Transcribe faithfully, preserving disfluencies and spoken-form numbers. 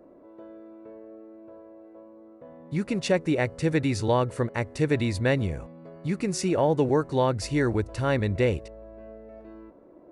You can check the activities log from Activities menu. You can see all the work logs here with time and date.